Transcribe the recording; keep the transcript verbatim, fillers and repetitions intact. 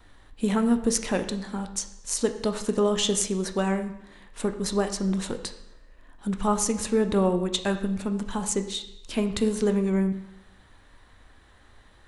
He hung up his coat and hat, slipped off the galoshes he was wearing, for it was wet underfoot, and passing through a door which opened from the passage, came to his living room.